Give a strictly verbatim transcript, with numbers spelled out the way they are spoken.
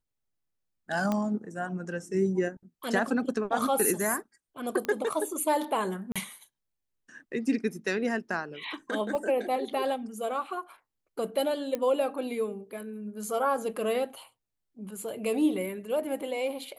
اه الإذاعة المدرسية. انت انا عارفة كنت أنا كنت بعمل في الإذاعة؟ تخصص انا كنت تخصص هل تعلم. انت اللي كنت بتعملي هل تعلم. اه فكرة هل تعلم بصراحة. كنت انا اللي بقولها كل يوم، كان بصراحة ذكريات بص... جميلة يعني، دلوقتي ما تلاقيهاش